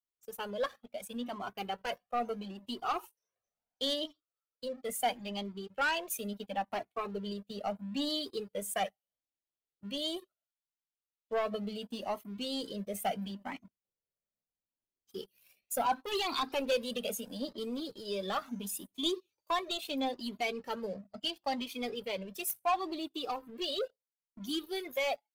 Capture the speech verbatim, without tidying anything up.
So samalah dekat sini kamu akan dapat probability of A intersect dengan B prime. Sini kita dapat probability of B intersect B, probability of B intersect B prime. Okay. So apa yang akan jadi dekat sini, ini ialah basically conditional event kamu. Okay, conditional event which is probability of B given that